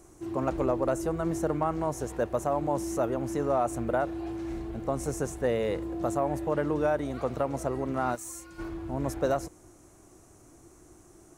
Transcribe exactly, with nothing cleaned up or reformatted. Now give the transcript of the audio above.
Con la colaboración de mis hermanos este, pasábamos, habíamos ido a sembrar, entonces este, pasábamos por el lugar y encontramos algunas, unos pedazos